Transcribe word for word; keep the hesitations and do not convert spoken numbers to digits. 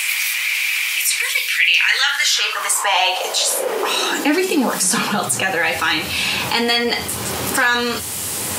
It's really pretty. I love the shape of this bag. It's just, oh, everything works so well together, I find. And then from